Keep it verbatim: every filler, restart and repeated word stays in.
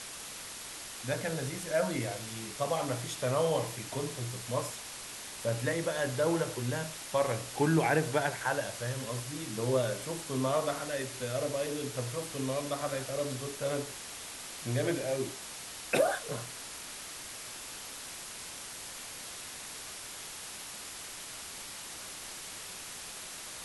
ده كان لذيذ قوي يعني. طبعا ما فيش تنوع في الكونتنت في مصر، فتلاقي بقى الدولة كلها بتتفرج، كله عارف بقى الحلقة، فاهم قصدي؟ اللي هو شفتوا النهارده حلقة ارب ايدول، طب شفتوا النهارده حلقة ارب جوت تالنت. كان جامد قوي.